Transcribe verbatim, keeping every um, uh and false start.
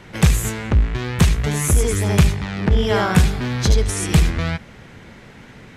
This, this is a neon gypsy.